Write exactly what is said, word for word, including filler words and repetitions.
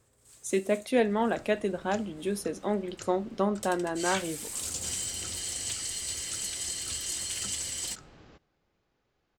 C'est actuellement la cathédrale du diocèse anglican d'Antananarivo.